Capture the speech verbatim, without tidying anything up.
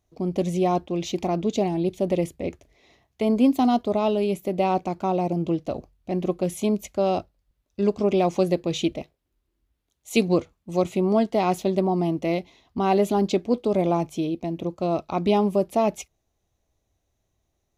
cu întârziatul și traducerea în lipsă de respect, tendința naturală este de a ataca la rândul tău, pentru că simți că lucrurile au fost depășite. Sigur, vor fi multe astfel de momente, mai ales la începutul relației, pentru că abia învățați